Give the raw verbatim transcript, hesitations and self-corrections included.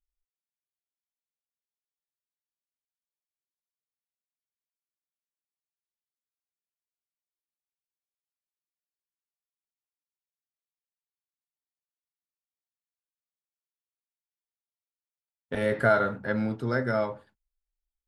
É, cara, é muito legal.